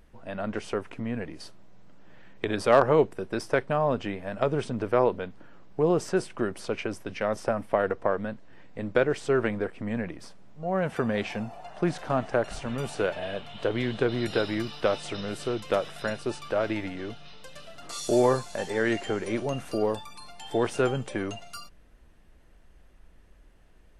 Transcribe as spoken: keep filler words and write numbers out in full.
and underserved communities. It is our hope that this technology and others in development will assist groups such as the Johnstown Fire Department in better serving their communities. For more information, please contact CERMUSA at w w w dot cermusa dot francis dot e d u or at area code eight one four, four seven two,